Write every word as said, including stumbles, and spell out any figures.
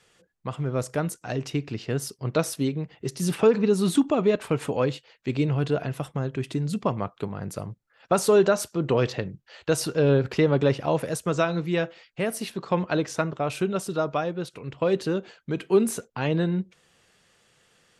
machen wir was ganz Alltägliches und deswegen ist diese Folge wieder so super wertvoll für euch. Wir gehen heute einfach mal durch den Supermarkt gemeinsam. Was soll das bedeuten? Das äh, klären wir gleich auf. Erstmal sagen wir herzlich willkommen, Alexandra. Schön, dass du dabei bist und heute mit uns einen